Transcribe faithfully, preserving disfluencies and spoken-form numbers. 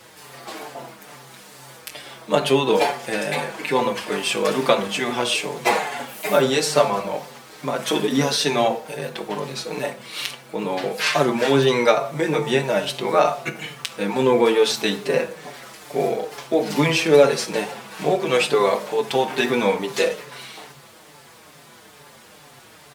まあ、ちょうど、えー、今日の福音書はルカのじゅうはち章で、まあ、イエス様の、まあ、ちょうど癒しの、えー、ところですよね。このある盲人が、目の見えない人が、えー、物乞いをしていて、こう群衆がですね、多くの人がこう通っていくのを見て、